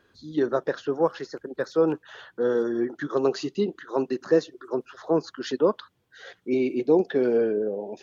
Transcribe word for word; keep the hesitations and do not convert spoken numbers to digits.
qui va percevoir chez certaines personnes euh, une plus grande anxiété, une plus grande détresse, une plus grande souffrance que chez d'autres. Et, et donc, euh,